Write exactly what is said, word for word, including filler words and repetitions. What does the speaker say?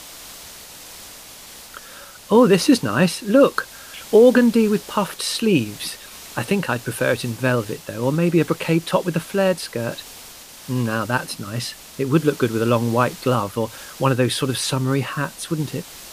Oh, this is nice. Look, organdy with puffed sleeves. I think I'd prefer it in velvet though, or maybe a brocade top with a flared skirt. Now that's nice. It would look good with a long white glove or one of those sort of summery hats, wouldn't it?